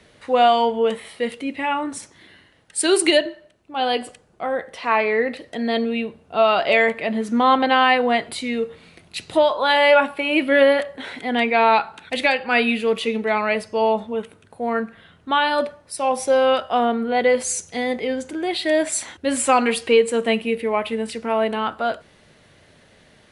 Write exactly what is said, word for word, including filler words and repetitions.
twelve with fifty pounds. So it was good. My legs are tired. And then we, uh, Eric and his mom and I went to Chipotle, my favorite. And I got, I just got my usual chicken brown rice bowl with corn, mild, salsa, um, lettuce, and it was delicious. Missus Saunders paid, so thank you if you're watching this. You're probably not, but